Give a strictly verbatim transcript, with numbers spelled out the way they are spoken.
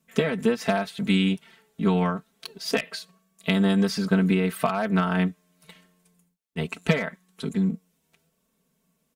there, this has to be your six. And then this is going to be a five nine naked pair. So we can